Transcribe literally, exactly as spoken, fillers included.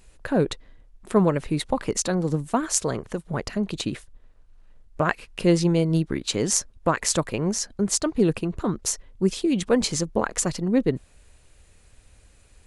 coat, from one of whose pockets dangled a vast length of white handkerchief. Black kerseymere knee breeches, black stockings, and stumpy-looking pumps, with huge bunches of black satin ribbon.